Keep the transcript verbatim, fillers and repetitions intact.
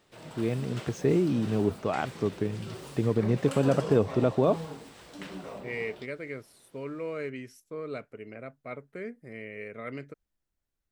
Jugué en, en P C y me gustó harto. Te- tengo pendiente jugar la parte dos. ¿Tú la has jugado? Eh, fíjate que solo he visto la primera parte. Eh, realmente